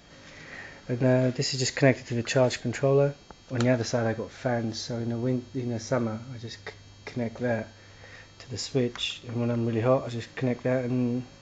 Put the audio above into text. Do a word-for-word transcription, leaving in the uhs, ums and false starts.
And uh, this is just connected to the charge controller. On the other side I got fans, so in the wind, in the summer I just c connect that to the switch, and when I'm really hot I just connect that and